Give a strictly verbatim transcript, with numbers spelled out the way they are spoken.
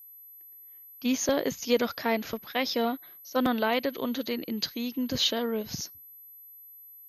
Dieser ist jedoch kein Verbrecher, sondern leidet unter den Intrigen des Sheriffs.